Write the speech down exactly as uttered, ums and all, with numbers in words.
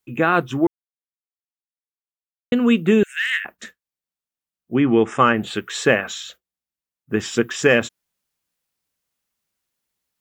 God's word. When we do that, we will find success. The success